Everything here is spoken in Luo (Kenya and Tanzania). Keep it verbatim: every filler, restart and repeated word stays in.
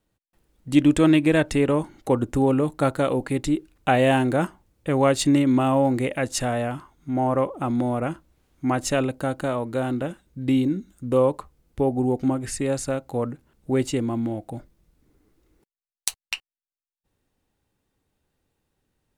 Ji duto nigi ratiro kod thuolo kaka oketi ayanga e wachni maonge achaya moro amora machal kaka oganda, din, dhok, pogruok mag siasa kod weche mamoko.